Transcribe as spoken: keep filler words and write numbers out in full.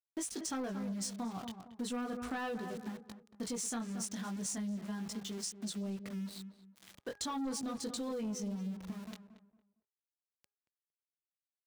Mister Tulliver, in his heart, was rather proud of the fact that his son was to have the same advantages as Wakens. But Tom was not at all easy on the point.